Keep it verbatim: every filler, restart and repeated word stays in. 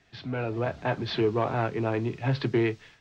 This mellow atmosphere right out, you know, and it has to be